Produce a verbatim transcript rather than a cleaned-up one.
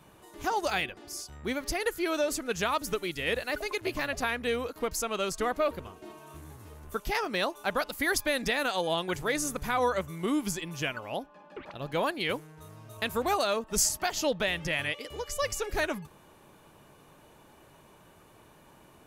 Held items. We've obtained a few of those from the jobs that we did, and I think it'd be kind of time to equip some of those to our Pokemon. For Chamomile, I brought the Fierce Bandana along, which raises the power of moves in general. That'll go on you. And for Willow, the Special Bandana. It looks like some kind of